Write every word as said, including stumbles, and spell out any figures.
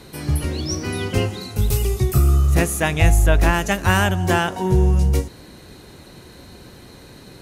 세상에서 가장 아름다운